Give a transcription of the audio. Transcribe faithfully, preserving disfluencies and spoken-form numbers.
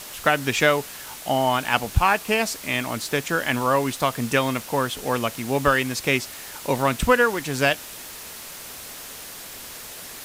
subscribe to the show on Apple Podcasts and on Stitcher. And we're always talking Dylan, of course, or Lucky Wilbury in this case, over on Twitter, which is at